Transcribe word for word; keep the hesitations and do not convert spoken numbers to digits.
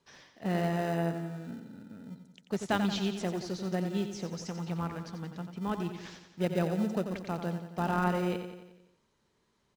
Eh, questa amicizia, questo sodalizio, possiamo chiamarlo insomma in tanti modi, vi abbia comunque portato a imparare